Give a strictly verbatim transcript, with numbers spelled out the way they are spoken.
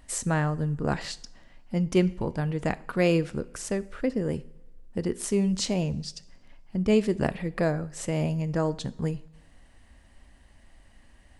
smiled and blushed, and dimpled under that grave look so prettily that it soon changed, and David let her go, saying indulgently,